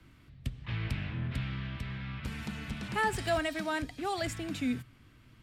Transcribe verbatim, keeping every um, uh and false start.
How's it going, everyone? You're listening to